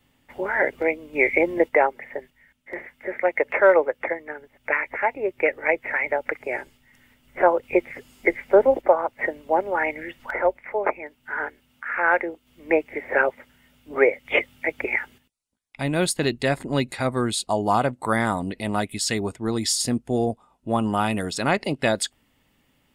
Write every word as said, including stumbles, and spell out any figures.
Pour, when you're in the dumps and just, just like a turtle that turned on its back, how do you get right side up again? So it's it's little thoughts and one-liners, helpful hints on how to make yourself rich again. I noticed that it definitely covers a lot of ground, and like you say, with really simple one-liners, and I think that's